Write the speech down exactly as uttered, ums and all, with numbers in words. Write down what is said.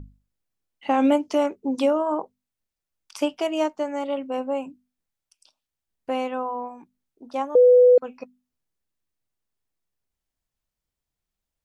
Realmente yo sí quería tener el bebé, pero ya no porque